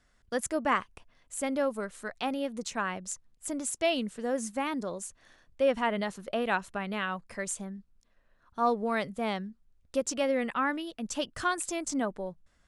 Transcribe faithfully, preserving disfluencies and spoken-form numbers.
Let's go back. Send over for any of the tribes. Send to Spain for those Vandals. They have had enough of Adolf by now, curse him. I'll warrant them. Get together an army and take Constantinople.